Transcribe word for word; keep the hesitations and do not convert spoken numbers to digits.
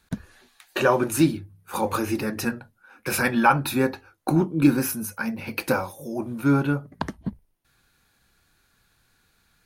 Glauben Sie, Frau Präsidentin, dass ein Landwirt guten Gewissens einen Hektar roden würde?